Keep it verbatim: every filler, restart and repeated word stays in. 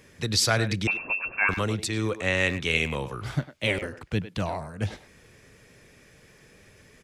they decided to give money to, and game over. Eric Bedard.